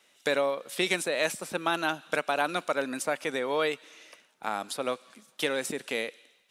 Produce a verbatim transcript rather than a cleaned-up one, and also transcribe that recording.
Pero fíjense, esta semana, preparando para el mensaje de hoy, um, solo quiero decir que